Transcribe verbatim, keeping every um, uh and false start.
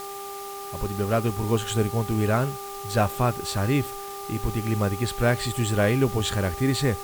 Από την πλευρά του, ο Υπουργός Εξωτερικών του Ιράν, Τζαφάτ Σαρίφ, είπε ότι οι εγκληματικές πράξεις του Ισραήλ, όπως τις χαρακτήρισε,